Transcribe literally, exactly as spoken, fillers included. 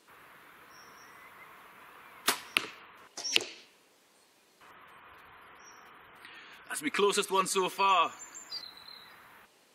That's my closest one so far.